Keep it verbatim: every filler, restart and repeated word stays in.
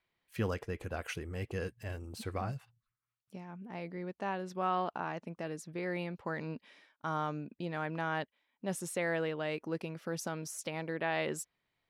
feel like they could actually make it and survive. Yeah, I agree with that as well. Uh, I think that is very important. Um, you know, I'm not necessarily like looking for some standardized